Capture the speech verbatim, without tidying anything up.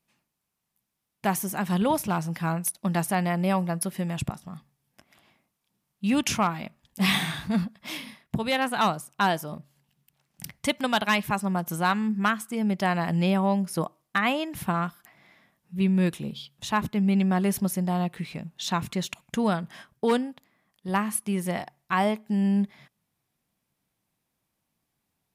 dass du es einfach loslassen kannst und dass deine Ernährung dann so viel mehr Spaß macht. You try. Probier das aus. Also, Tipp Nummer drei, ich fasse nochmal zusammen. Mach's dir mit deiner Ernährung so einfach wie möglich. Schaff den Minimalismus in deiner Küche. Schaff dir Strukturen und lass diese alten